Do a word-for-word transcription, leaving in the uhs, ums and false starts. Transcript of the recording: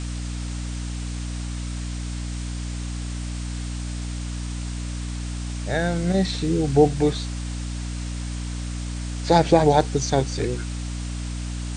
آه ماشي، وبوبوس صاحب صاحبه حتى تسعة وتسعين.